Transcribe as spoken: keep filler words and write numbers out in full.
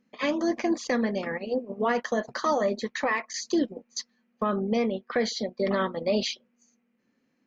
Anglican Seminary, Wycliffe College attracts students from many Christian denominations.